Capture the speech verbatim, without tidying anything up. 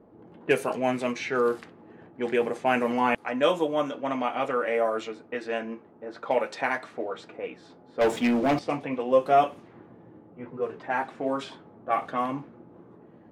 different ones I'm sure you'll be able to find online. I know the one that one of my other A Rs is, is in is called a Tac Force case. So if you want something to look up, you can go to tac force dot com.